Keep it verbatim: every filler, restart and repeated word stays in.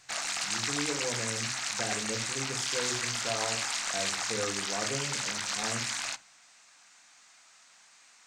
usually a woman that initially displays themselves as very loving and kind.